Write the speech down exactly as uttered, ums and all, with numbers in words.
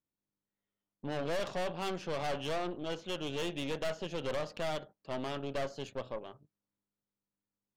موقع خواب هم شوهرجان مثل روزای دیگه دستشو دراز کرد تا من رو دستش بخوابم.